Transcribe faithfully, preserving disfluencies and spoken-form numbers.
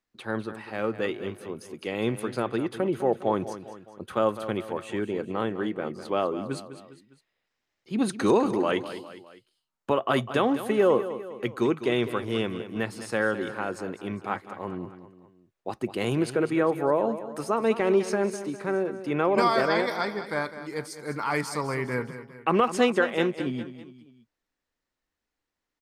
in terms of how they influence the game. For example, he had twenty-four points on twelve twenty-four shooting, had nine rebounds as well. He was he was good, like, but I don't feel a good game for him necessarily has an impact on what the game is going to be overall. Does that make any sense? Do you kind of do you know what no, I'm getting I, I, I get that. It's an isolated. I'm not saying they're empty